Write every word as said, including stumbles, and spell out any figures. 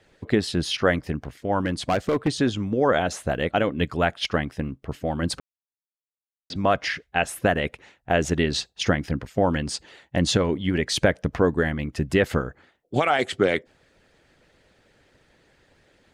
focus is strength and performance. My focus is more aesthetic. I don't neglect strength and performance, but as much aesthetic as it is strength and performance. And so you would expect the programming to differ. What I expect